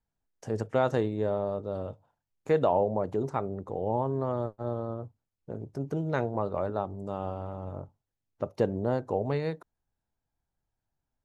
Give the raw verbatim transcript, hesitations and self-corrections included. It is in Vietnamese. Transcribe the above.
Thì thực ra thì ờ, ờ, cái độ mà trưởng thành của nó, ờ, tính tính năng mà gọi là ờ, lập trình á, của mấy cái